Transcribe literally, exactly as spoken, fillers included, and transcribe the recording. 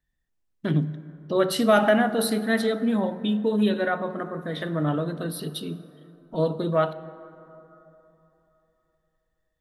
तो अच्छी बात है ना, तो सीखना चाहिए अपनी हॉबी को ही, अगर आप अपना प्रोफेशन बना लोगे तो इससे अच्छी और कोई बात